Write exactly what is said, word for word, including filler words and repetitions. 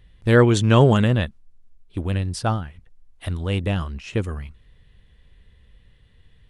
There was no one in it. He went inside and lay down shivering.